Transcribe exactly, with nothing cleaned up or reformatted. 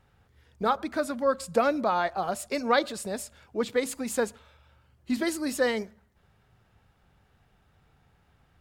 Not because of works done by us in righteousness, which basically says, he's basically saying,